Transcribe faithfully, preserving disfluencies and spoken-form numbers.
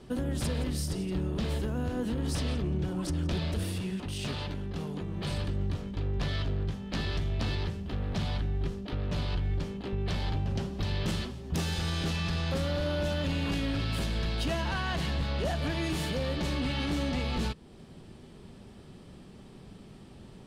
Others thirsty with others, who knows what the future holds. Oh, you've got everything you need.